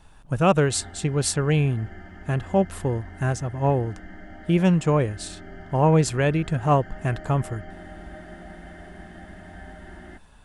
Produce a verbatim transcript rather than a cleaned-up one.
With others she was serene and hopeful as of old, even joyous, always ready to help and comfort.